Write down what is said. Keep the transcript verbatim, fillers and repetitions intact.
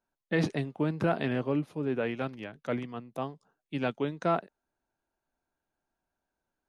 Es encuentra en el Golfo de Tailandia, Kalimantan y la Cuenca